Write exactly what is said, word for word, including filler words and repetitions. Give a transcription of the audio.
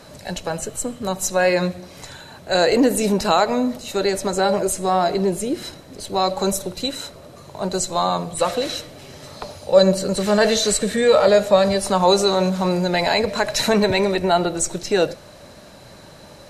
Entspannt sitzen nach zwei äh, intensiven Tagen. Ich würde jetzt mal sagen, es war intensiv, es war konstruktiv und es war sachlich. Und insofern hatte ich das Gefühl, alle fahren jetzt nach Hause und haben eine Menge eingepackt und eine Menge miteinander diskutiert.